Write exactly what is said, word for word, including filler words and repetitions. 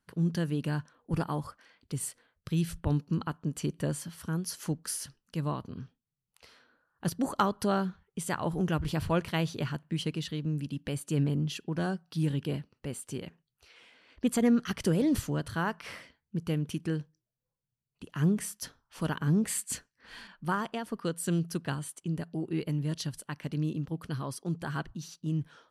Unterweger oder auch des Briefbombenattentäters Franz Fuchs geworden. Als Buchautor ist er auch unglaublich erfolgreich. Er hat Bücher geschrieben wie Die Bestie Mensch oder Gierige Bestie. Mit seinem aktuellen Vortrag mit dem Titel Die Angst vor der Angst war er vor kurzem zu Gast in der O Ö N Wirtschaftsakademie im Brucknerhaus und da habe ich ihn